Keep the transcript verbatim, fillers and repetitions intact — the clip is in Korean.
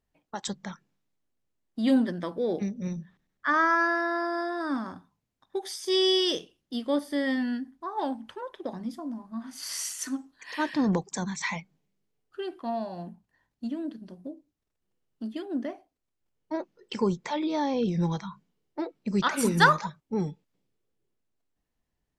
맞췄다. 이용된다고? 응, 응. 아, 혹시 이것은, 아, 토마토도 아니잖아. 아, 진짜. 토마토는 먹잖아, 잘. 그러니까, 이용된다고? 이용돼? 어? 이거 이탈리아에 유명하다. 어? 이거 아, 이탈리아 진짜? 유명하다. 응.